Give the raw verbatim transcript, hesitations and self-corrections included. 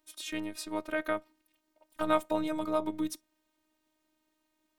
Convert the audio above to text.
в течение всего трека, она вполне могла бы быть